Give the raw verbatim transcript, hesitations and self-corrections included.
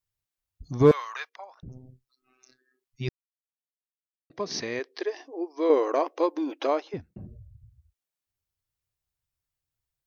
Vøle på. Vi på setret og vøla på butaket.